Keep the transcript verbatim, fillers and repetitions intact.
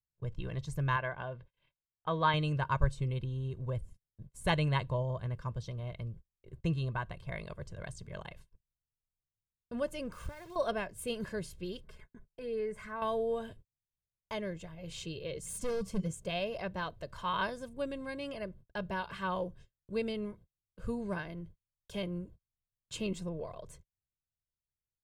with you. And it's just a matter of aligning the opportunity with setting that goal and accomplishing it and thinking about that carrying over to the rest of your life. And what's incredible about seeing her speak is how energized she is still to this day about the cause of women running and about how women who run can change the world.